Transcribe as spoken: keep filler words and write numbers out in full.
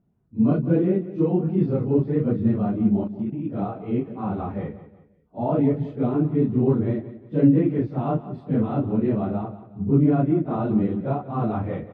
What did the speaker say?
مدلے چوب کی ضربوں سے بجنے والی موسیقی کا ایک آلہ ہے اور یکشگان کے جوڑ میں چنڈے کے ساتھ استعمال ہونے والا بنیادی تال میل کا آلہ ہے۔